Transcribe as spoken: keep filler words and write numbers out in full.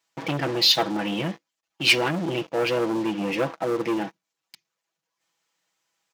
No tinga més sort Maria i Joan li posa algun videojoc a l'ordinador.